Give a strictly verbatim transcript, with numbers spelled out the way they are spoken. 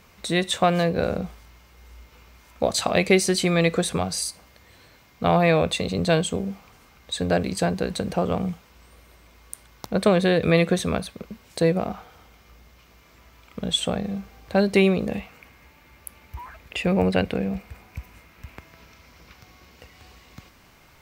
直接穿那个，我操 ！A K 四十七 Merry Christmas， 然后还有潜行战术、圣诞礼战的整套装。那重点是 Merry Christmas 这一把蛮帅的，他是第一名的，前锋战队哦。